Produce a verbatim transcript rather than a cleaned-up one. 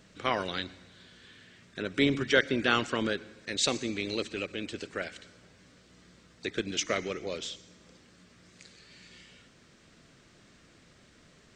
power line, and a beam projecting down from it and something being lifted up into the craft. They couldn't describe what it was.